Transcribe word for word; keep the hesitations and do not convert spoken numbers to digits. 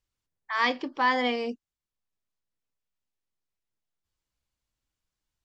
Ay, qué padre.